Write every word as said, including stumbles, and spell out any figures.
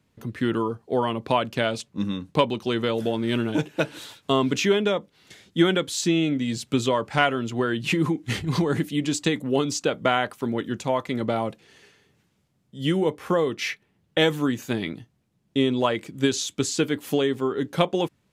computer or on a podcast mm-hmm. publicly available on the internet. um, but you end up you end up seeing these bizarre patterns where you where if you just take one step back from what you're talking about, you approach everything in like this specific flavor, a couple of